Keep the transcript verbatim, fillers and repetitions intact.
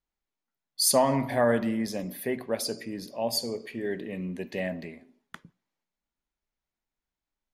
Song parodies and fake recipes also appeared in "The Dandy".